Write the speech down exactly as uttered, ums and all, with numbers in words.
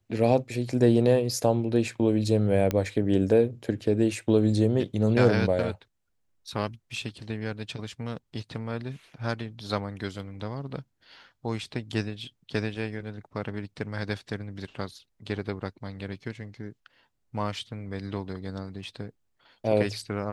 rahat bir şekilde yine İstanbul'da iş bulabileceğimi veya başka bir ilde Türkiye'de iş bulabileceğime Ya inanıyorum evet, evet. bayağı. Sabit bir şekilde bir yerde çalışma ihtimali her zaman göz önünde var da o işte gelece geleceğe yönelik para biriktirme hedeflerini biraz geride bırakman gerekiyor. Çünkü maaşın belli oluyor genelde, işte çok Evet. ekstra